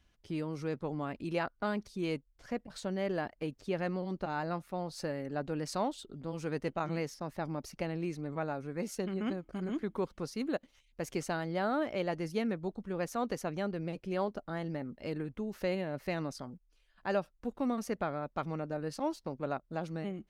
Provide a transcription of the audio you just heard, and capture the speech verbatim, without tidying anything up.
qui ont joué pour moi. Il y a un qui est très personnel et qui remonte à l'enfance et l'adolescence, dont je vais te parler sans faire ma psychanalyse, mais voilà, je vais essayer mm-hmm. de prendre mm-hmm. le plus court possible, parce que ça a un lien. Et la deuxième est beaucoup plus récente et ça vient de mes clientes en elles-mêmes. Et le tout fait, fait un ensemble. Alors, pour commencer par, par mon adolescence, donc voilà, là je me, mm.